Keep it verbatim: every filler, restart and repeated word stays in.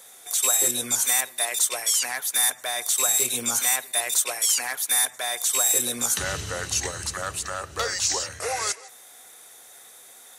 swag, digging my snapback swag, snap, snapback swag, digging my snapback swag, snap, snapback swag, digging my snapback swag, snap, snapback swag.